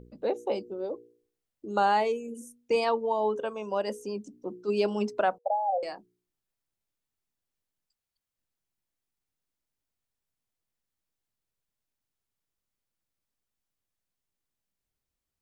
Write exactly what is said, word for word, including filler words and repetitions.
Perfeito, viu? Mas tem alguma outra memória assim, tipo, tu ia muito pra praia?